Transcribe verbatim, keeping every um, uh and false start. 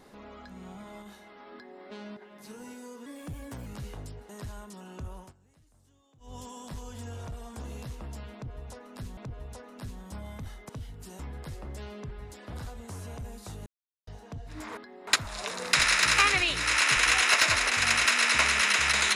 Do you believe me that I'm alone? Would you love me? I've been searching. Enemy!